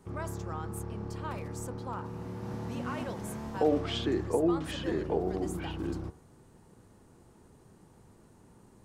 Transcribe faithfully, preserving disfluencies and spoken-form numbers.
Restaurants' entire supply. The idols have oh shit, oh shit, oh shit.